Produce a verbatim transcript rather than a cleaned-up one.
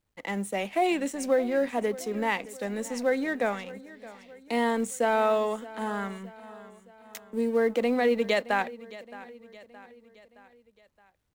and say, hey, this is where you're headed to next, and this is where you're going. And so um, we were getting ready to get that